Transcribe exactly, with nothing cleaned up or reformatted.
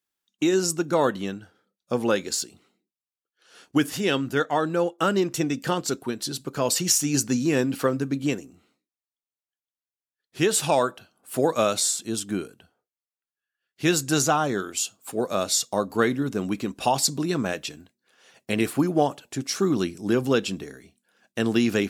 is the guardian of legacy. With him, there are no unintended consequences because he sees the end from the beginning. His heart for us is good. His desires for us are greater than we can possibly imagine, and if we want to truly live legendary and leave a